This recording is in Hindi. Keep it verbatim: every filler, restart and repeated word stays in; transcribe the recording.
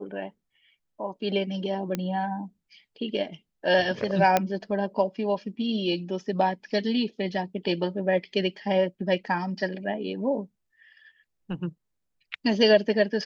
खुल रहा है, कॉफी लेने गया बढ़िया। ठीक है। अ, फिर आराम से थोड़ा कॉफी वॉफी पी, एक दो से बात कर ली, फिर जाके टेबल पे बैठ के दिखाया कि भाई काम चल रहा है ये वो। ऐसे करते करते